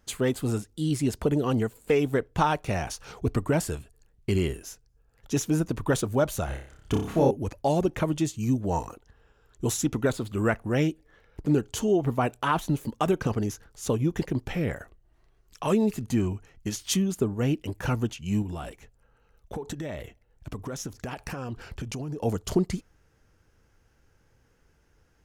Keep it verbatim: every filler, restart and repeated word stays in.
rates was as easy as putting on your favorite podcast. With Progressive, it is. Just visit the Progressive website to quote with all the coverages you want. You'll see Progressive's direct rate. Then their tool will provide options from other companies so you can compare. All you need to do is choose the rate and coverage you like. Quote today at progressive dot com to join the over twenty